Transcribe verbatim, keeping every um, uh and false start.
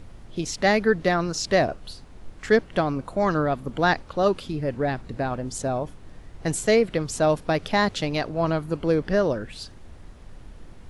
He staggered down the steps, tripped on the corner of the black cloak he had wrapped about himself, and saved himself by catching at one of the blue pillars.